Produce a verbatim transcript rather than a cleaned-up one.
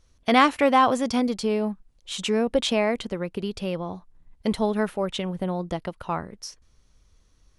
And after that was attended to, she drew up a chair to the rickety table and told her fortune with an old deck of cards.